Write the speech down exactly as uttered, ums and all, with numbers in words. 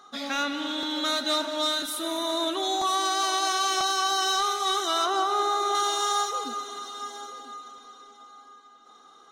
محمد رسول